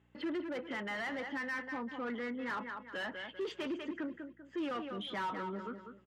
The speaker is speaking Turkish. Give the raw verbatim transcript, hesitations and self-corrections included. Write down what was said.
Çocuk veterinere veteriner kontrollerini yaptı. Hiç de bir sıkıntısı yokmuş yavrumuzun.